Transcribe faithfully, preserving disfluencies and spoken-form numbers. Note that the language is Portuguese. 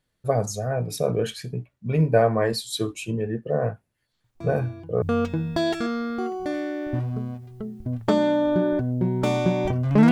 vazada, sabe? Eu acho que você tem que blindar mais o seu time ali para, né? Pra...